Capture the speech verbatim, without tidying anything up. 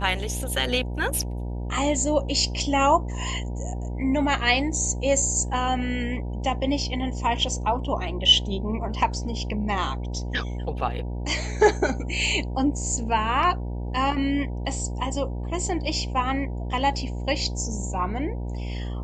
peinlichstes Erlebnis? Also ich glaube, Nummer eins ist, ähm, da bin ich in ein falsches Auto eingestiegen und hab's nicht gemerkt. Oh wei. Und zwar, ähm, es, also Chris und ich waren relativ frisch zusammen